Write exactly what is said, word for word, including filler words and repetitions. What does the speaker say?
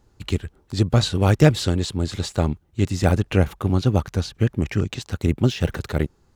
فِکر زِ بس واتیاہ سٲنِس مٔنزِلس تام ییتہِ زیادٕ ٹریفِکہٕ منزٕ وقتس پٮ۪ٹھ مےٚ چھُ ٲکِس تقریٖبس منز شرکت کرٕنۍ۔